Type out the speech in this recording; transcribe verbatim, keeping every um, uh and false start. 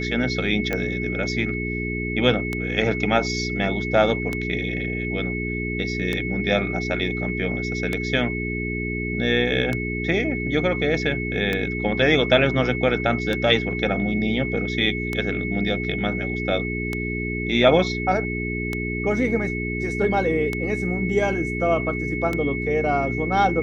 selecciones, soy hincha de, de Brasil. Y bueno, es el que más me ha gustado porque, bueno, ese mundial ha salido campeón esta selección. Eh, sí, yo creo que ese, eh, como te digo, tal vez no recuerde tantos detalles porque era muy niño, pero sí es el mundial que más me ha gustado. ¿Y a vos? A ver, corrígeme si estoy mal, eh, en ese mundial estaba participando lo que era Ronaldo,